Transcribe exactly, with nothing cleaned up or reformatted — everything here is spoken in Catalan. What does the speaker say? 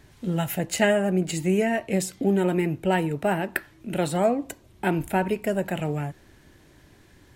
La fatxada de migdia és un element pla i opac, resolt amb fàbrica de carreuat.